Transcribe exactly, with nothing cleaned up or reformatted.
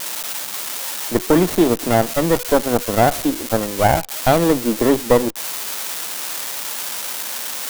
De politie heeft na een undercover operatie van een jaar eindelijk die drugsbende